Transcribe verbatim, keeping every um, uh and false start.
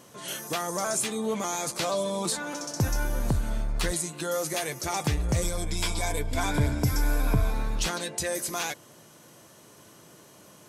Ride, ride city with my eyes closed. Crazy girls got it poppin', A O D got it poppin'. Tryna text my